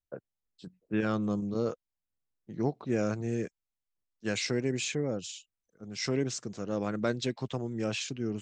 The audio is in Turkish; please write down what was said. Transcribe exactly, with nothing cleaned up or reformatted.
Ciddi anlamda yok yani. Ya şöyle bir şey var. Hani şöyle bir sıkıntı var abi. Hani bence Ceko tamam yaşlı diyoruz.